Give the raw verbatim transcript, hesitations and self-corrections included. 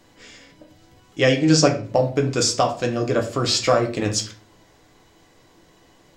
Yeah, you can just like bump into stuff and you'll get a first strike and it's